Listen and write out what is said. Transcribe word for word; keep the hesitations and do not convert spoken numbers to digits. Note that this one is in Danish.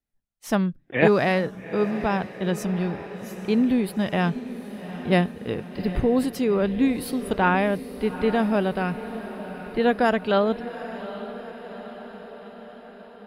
som ja. jo er åbenbart, eller som jo indlysende er ja, det, det positive og lyset for dig, og det det, der holder dig, det der gør dig glad.